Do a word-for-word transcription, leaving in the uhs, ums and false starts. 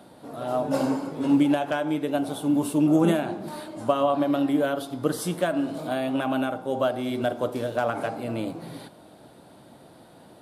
uh, membina kami dengan sesungguh-sungguhnya bahwa memang di, harus dibersihkan uh, yang nama narkoba di Narkotika Kalangkat ini.